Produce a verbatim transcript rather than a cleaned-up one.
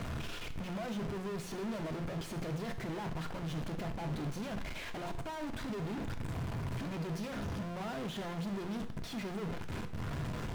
Mais moi, je posais aussi les miennes à l'époque, c'est-à-dire que là, par contre, j'étais capable de dire, alors pas au tout début, mais de dire, moi, j'ai envie d'aimer qui je veux.